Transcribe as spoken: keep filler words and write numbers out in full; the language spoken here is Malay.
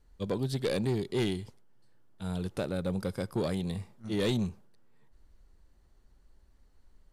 bapak aku cakap kan dia, Eh uh, letaklah nama kakak aku Ain eh hmm. Eh Ain,